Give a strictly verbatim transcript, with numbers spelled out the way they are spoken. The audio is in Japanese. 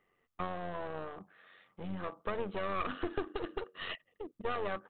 ああ、え、やっぱりじゃあじゃあ、やっ